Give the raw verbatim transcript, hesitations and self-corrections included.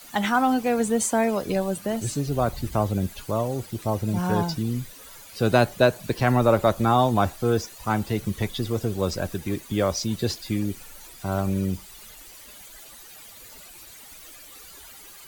And how long ago was this? Sorry, what year was this? This is about two thousand twelve, two thousand thirteen. Wow. So that, that the camera that I've got now, my first time taking pictures with it was at the B R C, just to um,